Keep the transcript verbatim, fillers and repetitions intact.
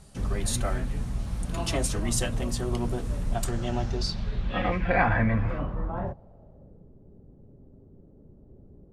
Great start. A chance to reset things here a little bit after a game like this? Um, yeah, I mean,